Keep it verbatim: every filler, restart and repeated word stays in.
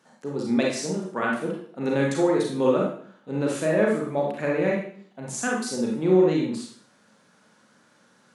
There was Mason of Bradford, and the notorious Muller, and Lefebvre of Montpellier, and Sampson of New Orleans.